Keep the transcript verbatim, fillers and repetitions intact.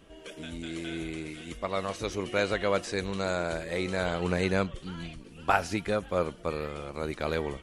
i, i per la nostra sorpresa que vaig sent una eina, una eina bàsica per, per erradicar l'èbola.